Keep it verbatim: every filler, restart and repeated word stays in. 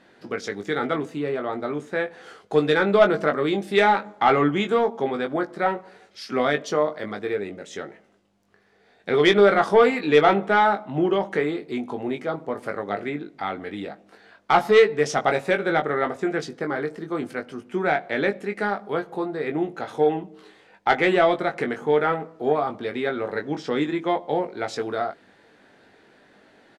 su persecución a Andalucía y a los andaluces, condenando a nuestra provincia al olvido, como demuestran los hechos en materia de inversiones. El Gobierno de Rajoy levanta muros que incomunican por ferrocarril a Almería. Hace desaparecer de la programación del sistema eléctrico infraestructuras eléctricas o esconde en un cajón aquellas otras que mejoran o ampliarían los recursos hídricos o la seguridad.